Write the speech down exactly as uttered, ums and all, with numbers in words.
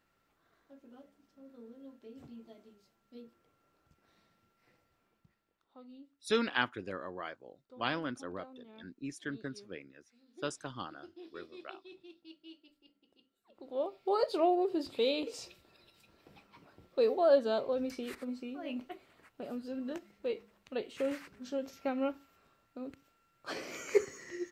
I forgot to tell the little baby that he's fake. Huggy. Soon after their arrival, Don't violence erupted in eastern Pennsylvania's Susquehanna River Valley. What? What's wrong with his face? Wait, what is that? Let me see. Let me see. Like, wait, I'm zoomed in. Wait, right, show, show it to the camera. Oh.